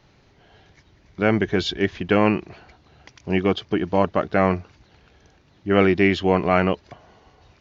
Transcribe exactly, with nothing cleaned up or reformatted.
them, because if you don't, when you go to put your board back down, your L E Ds won't line up